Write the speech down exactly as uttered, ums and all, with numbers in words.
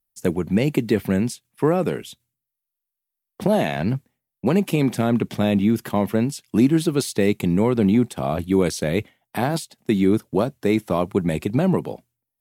that would make a difference for others. Plan. When it came time to plan youth conference, leaders of a stake in northern Utah, U S A, asked the youth what they thought would make it memorable.